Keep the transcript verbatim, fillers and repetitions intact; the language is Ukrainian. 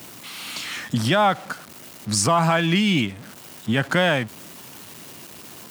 Як взагалі, яке